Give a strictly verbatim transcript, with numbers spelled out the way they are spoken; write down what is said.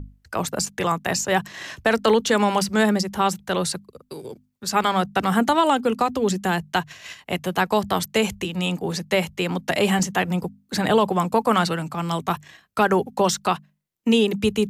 tässä tilanteessa. Ja Bertolucci on muun muassa myöhemmin sit haastatteluissa sanonut, että no hän tavallaan kyllä katuu sitä, että, että tämä kohtaus tehtiin niin kuin se tehtiin, mutta ei hän sitä niin kuin sen elokuvan kokonaisuuden kannalta kadu, koska niin piti